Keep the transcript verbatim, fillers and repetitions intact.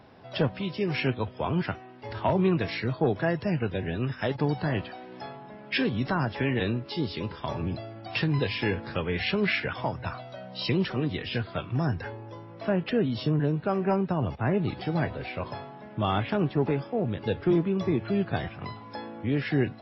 这毕竟是个皇上，逃命的时候该带着的人还都带着，这一大群人进行逃命，真的是可谓声势浩大，行程也是很慢的。在这一行人刚刚到了百里之外的时候，马上就被后面的追兵被追赶上了，于是